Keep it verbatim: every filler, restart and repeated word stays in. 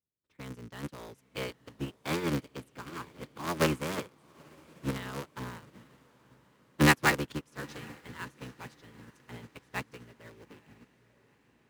transcendentals, it, the end is God. It always is, you know, um, and that's why we keep searching and asking questions and expecting that there will be